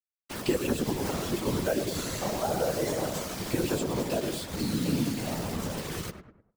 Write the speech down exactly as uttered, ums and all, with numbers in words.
que dejen sus comentarios, que dejen sus comentarios y